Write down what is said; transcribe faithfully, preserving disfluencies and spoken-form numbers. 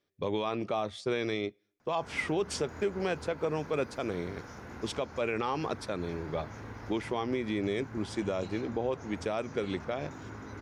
भगवान का आश्रय नहीं, तो आप सोच सकते हो कि मैं अच्छा कर रहा हूँ पर अच्छा नहीं है, उसका परिणाम अच्छा नहीं होगा। गोस्वामी जी ने, तुलसीदास जी ने बहुत विचार कर लिखा है।